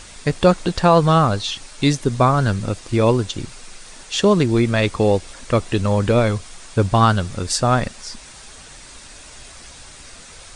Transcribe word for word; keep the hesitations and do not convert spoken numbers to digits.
If Doctor Talmage is the Barnum of theology, surely we may call Doctor Nordau the Barnum of science.